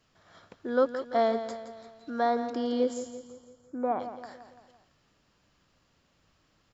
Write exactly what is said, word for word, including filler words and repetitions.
Look at Mandy's neck.